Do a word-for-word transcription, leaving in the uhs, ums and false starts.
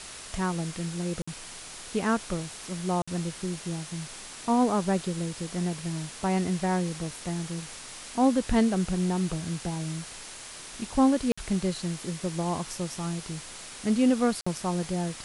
talent and labor. The outbursts of love and enthusiasm, all are regulated in advance by an invariable standard. All depend upon number and balance. Equality of conditions is the law of society, and universal solidarity